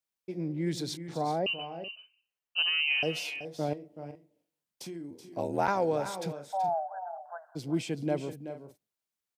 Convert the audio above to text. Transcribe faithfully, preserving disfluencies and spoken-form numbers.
Satan uses pride, right, right, right, to allow us to fall because we should never, never